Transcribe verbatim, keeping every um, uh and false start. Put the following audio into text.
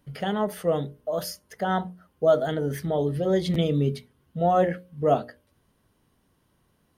A canal from Oostkamp was another small village named Moerbeke.